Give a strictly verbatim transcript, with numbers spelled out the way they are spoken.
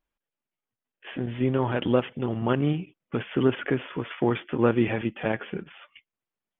Since Zeno had left no money, Basiliscus was forced to levy heavy taxes.